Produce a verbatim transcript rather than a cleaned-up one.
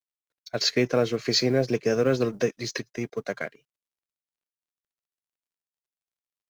Adscrit a les oficines liquidadores del districte hipotecari.